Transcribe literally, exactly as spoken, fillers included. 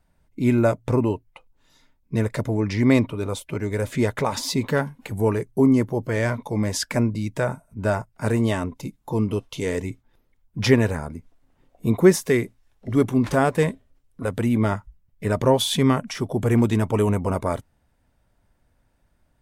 il prodotto, nel capovolgimento della storiografia classica che vuole ogni epopea come scandita da regnanti condottieri generali. In queste due puntate, la prima e la prossima, ci occuperemo di Napoleone Bonaparte.